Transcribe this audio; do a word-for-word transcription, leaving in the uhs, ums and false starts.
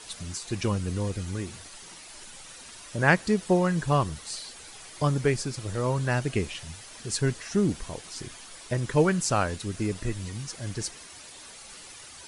to join the Northern League. An active foreign commerce, on the basis of her own navigation, is her true policy, and coincides with the opinions and dis